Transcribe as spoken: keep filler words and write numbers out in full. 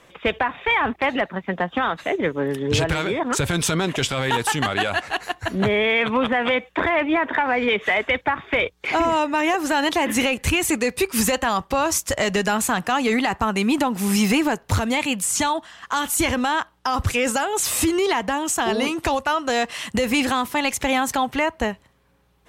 C'est parfait, en fait, la présentation, en fait, je, je, je trava... le dire. Hein? Ça fait une semaine que je travaille là-dessus, Maria. Mais vous avez très bien travaillé, ça a été parfait. Oh, Maria, vous en êtes la directrice et depuis que vous êtes en poste de Danse encore, il y a eu la pandémie, donc vous vivez votre première édition entièrement en présence. Fini la danse en oui. ligne, contente de, de vivre enfin l'expérience complète?